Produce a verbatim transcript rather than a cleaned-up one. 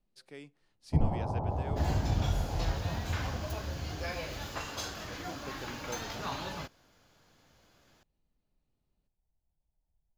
synovia Zebedejovi.